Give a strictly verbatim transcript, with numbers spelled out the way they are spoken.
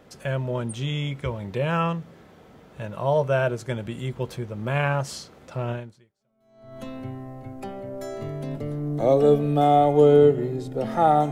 M one G going down, and all of that is going to be equal to the mass times the all of my worries behind